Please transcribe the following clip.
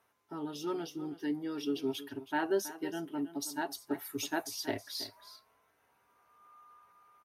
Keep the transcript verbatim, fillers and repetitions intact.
A les zones muntanyoses o escarpades eren reemplaçats per fossats secs.